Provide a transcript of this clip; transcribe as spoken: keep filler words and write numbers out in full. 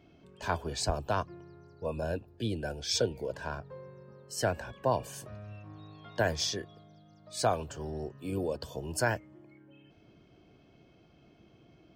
他会上当，我们必能胜过他，向他报复。但是上主与我同在。